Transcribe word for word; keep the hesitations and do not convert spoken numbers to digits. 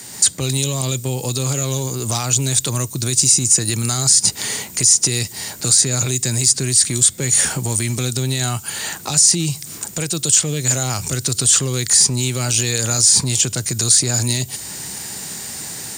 splnilo alebo odohralo vážne v tom roku dvetisícsedemnásť, keď ste dosiahli ten historický úspech vo Wimbledone a asi preto to človek hrá, preto to človek sníva, že raz niečo také dosiahne.